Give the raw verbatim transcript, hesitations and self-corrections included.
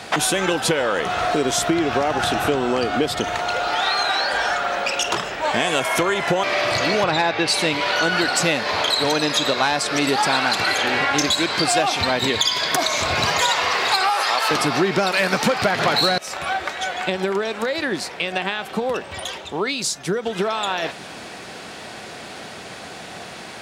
Singletary. Look at the speed of Robertson filling lane. Missed him. And a three-point. You want to have this thing under ten going into the last media timeout. So you need a good possession right here. Offensive rebound and the putback by Brad. And the Red Raiders in the half court. Reese dribble drive.